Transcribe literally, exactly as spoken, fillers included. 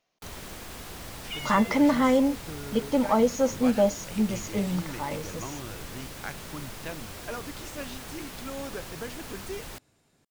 Frankenhain liegt im äußersten Westen des Innenkreises. Alors de qui s'agit-il, Claude? Eh ben, je vais te le dire.